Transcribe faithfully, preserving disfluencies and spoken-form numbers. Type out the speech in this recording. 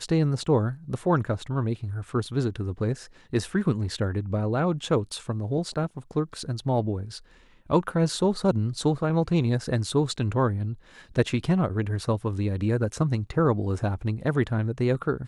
stay in the store, the foreign customer making her first visit to the place is frequently started by loud shouts from the whole staff of clerks and small boys, outcries so sudden, so simultaneous, and so stentorian that she cannot rid herself of the idea that something terrible is happening every time that they occur.